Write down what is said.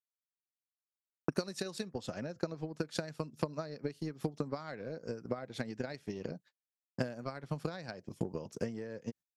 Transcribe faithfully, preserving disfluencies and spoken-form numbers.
Het kan iets heel simpels zijn. Hè? Het kan bijvoorbeeld ook zijn van, van nou, weet je, je hebt bijvoorbeeld een waarde. Uh, waarden zijn je drijfveren. Uh, een waarde van vrijheid bijvoorbeeld. En je,